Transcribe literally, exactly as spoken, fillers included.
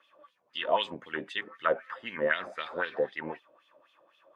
Die Außenpolitik bleibt primär Sache der Demokratischen